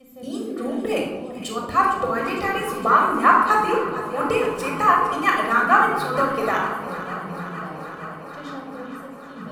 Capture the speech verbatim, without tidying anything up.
ᱤᱧ ᱨᱩᱢ ᱨᱮ ᱡᱚᱛᱷᱟᱛ ᱴᱚᱭᱞᱮᱴᱟᱨᱤᱡ ᱵᱟᱝ ᱧᱟᱢ ᱠᱷᱟᱹᱛᱤᱨ ᱦᱳᱴᱮᱞ ᱪᱮᱛᱟᱱ ᱤᱧᱟᱹᱜ ᱨᱟᱸᱜᱟᱣᱤᱧ ᱥᱚᱫᱚᱨ ᱠᱮᱫᱟ ᱾